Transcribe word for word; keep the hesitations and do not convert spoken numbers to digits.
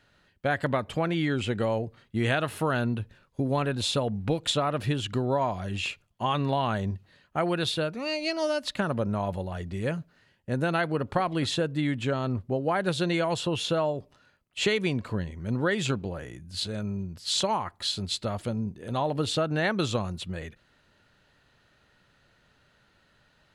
Back about twenty years ago, you had a friend who wanted to sell books out of his garage online. I would have said, eh, you know, that's kind of a novel idea. And then I would have probably said to you, John, well, why doesn't he also sell shaving cream and razor blades and socks and stuff? And, and all of a sudden, Amazon's made.